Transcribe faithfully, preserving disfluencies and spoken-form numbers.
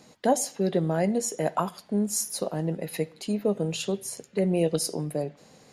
Das würde meines Erachtens zu einem effektiveren Schutz der Meeresumwelt.